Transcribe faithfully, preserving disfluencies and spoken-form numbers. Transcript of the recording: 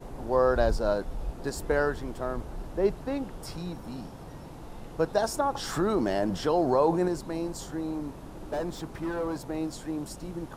word as a disparaging term, they think T V. But that's not true, man. Joe Rogan is mainstream. Ben Shapiro is mainstream. Stephen